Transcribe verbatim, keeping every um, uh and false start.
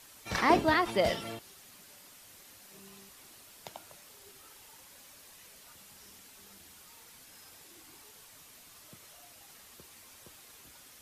Eyeglasses.